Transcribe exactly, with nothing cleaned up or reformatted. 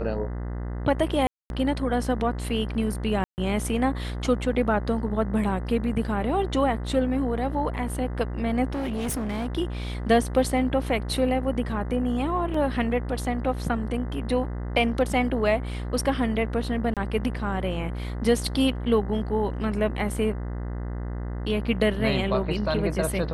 रहे हैं वो। पता क्या है कि ना थोड़ा सा बहुत फेक न्यूज़ भी आ रही है ऐसी ना, छोटी छोटी बातों को बहुत बढ़ा के भी दिखा रहे हैं, और जो एक्चुअल में हो रहा है वो ऐसा है। मैंने तो ये सुना है कि दस परसेंट ऑफ एक्चुअल है वो दिखाते नहीं है, और हंड्रेड परसेंट ऑफ समथिंग की जो टेन परसेंट हुआ है उसका हंड्रेड परसेंट बना के दिखा रहे हैं, जस्ट कि लोगों को मतलब ऐसे ये कि डर रहे हैं लोग इनकी वजह से।